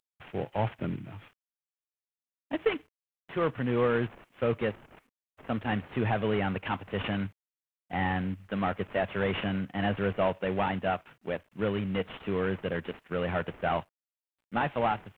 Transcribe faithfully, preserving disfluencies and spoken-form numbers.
for often enough. I think tourpreneurs focus sometimes too heavily on the competition and the market saturation, and as a result, they wind up with really niche tours that are just really hard to sell. My philosophy